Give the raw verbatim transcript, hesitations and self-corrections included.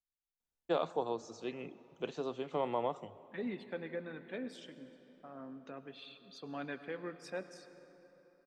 Ja, Afro-Haus, deswegen werde ich das auf jeden Fall mal machen. Hey, ich kann dir gerne eine Playlist schicken. Ähm, da habe ich so meine Favorite Sets.